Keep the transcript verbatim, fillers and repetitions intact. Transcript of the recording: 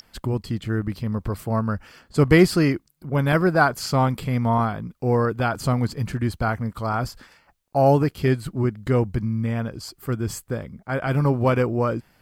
school teacher who became a performer. So basically, whenever that song came on or that song was introduced back in class, all the kids would go bananas for this thing. I, I don't know what it was.